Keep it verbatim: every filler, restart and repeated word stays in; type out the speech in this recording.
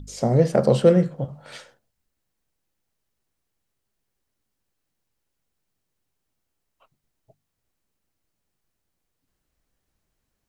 Ça reste attentionné, quoi.